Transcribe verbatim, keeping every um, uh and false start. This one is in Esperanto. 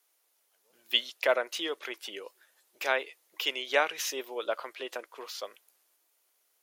Vi garantiu pri tio, kaj ke ni ja ricevu la kompletan kurson.